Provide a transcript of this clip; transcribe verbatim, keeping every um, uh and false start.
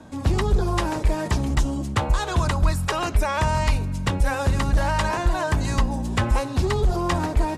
You know I got you too. I don't wanna waste no time. Tell you that I love you, and you know I got